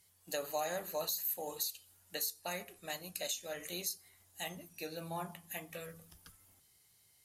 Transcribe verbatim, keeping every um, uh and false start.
The war was forced, despite many casualties, and Guillemont entered.